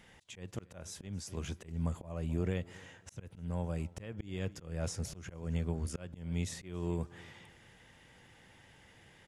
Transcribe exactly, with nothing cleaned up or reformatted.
Četvrta svim slušateljima, hvala Jure, sretno nova i tebi. Eto, ja sam slušao njegovu zadnju emisiju